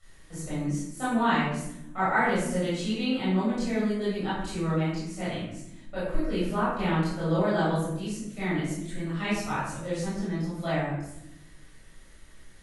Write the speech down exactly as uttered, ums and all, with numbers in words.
Husbands, some wives, are artists at achieving and momentarily living up to romantic settings, but quickly flop down to the lower levels of decent fairness between the high spots of their sentimental flare-ups.